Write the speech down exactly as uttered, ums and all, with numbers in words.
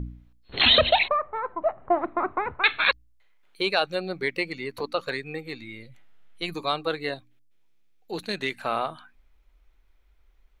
एक आदमी अपने बेटे के लिए तोता खरीदने के लिए एक दुकान पर गया। उसने देखा